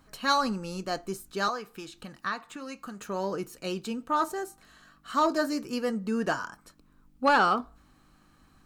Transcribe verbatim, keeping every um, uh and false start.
telling me that this jellyfish can actually control its aging process. How does it even do that? Well,